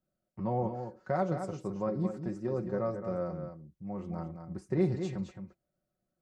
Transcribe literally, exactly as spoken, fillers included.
Но кажется, что два ифта сделать гораздо можно быстрее, чем